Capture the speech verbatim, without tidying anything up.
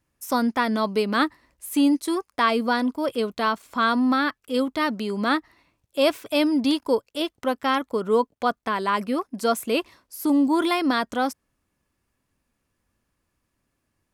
सन्तानब्बेमा सिन्चु, ताइवानको एउटा फार्ममा एउटा बिउमा एफएमडीको एक प्रकारको रोग पत्ता लाग्यो जसले सुँगुरलाई मात्र